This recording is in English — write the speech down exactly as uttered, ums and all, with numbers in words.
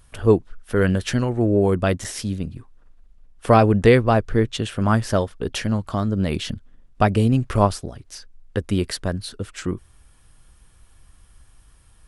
hope for an eternal reward by deceiving you. For I would thereby purchase for myself eternal condemnation by gaining proselytes at the expense of truth.